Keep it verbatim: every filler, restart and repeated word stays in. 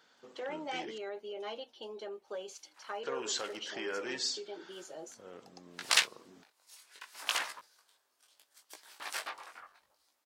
During that year, the United Kingdom placed tighter restrictions on student visas.